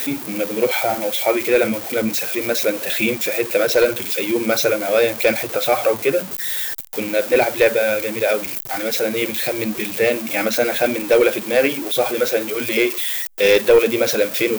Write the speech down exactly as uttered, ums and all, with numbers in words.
كنا بنروح انا واصحابي كده لما كنا مسافرين مثلا تخييم في حته مثلا في الفيوم مثلا او ايا كان حته صحراء وكده، كنا بنلعب لعبه جميله قوي. يعني مثلا ايه بنخمن بلدان، يعني مثلا اخمن دوله في دماغي وصاحبي مثلا يقول لي ايه الدوله دي مثلا فين